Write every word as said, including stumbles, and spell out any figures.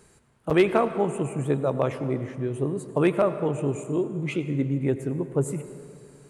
Amerikan konsolosluğu üzerinden başvurmayı düşünüyorsanız, Amerikan konsolosluğu bu şekilde bir yatırımı pasif